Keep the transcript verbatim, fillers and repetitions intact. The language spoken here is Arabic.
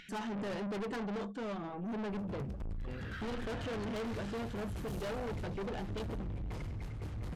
صح، انت انت جيت عند نقطة مهمة جدا. دي الفترة اللي هي بيبقى فيها تراب في الجو، فالجو الأنخاف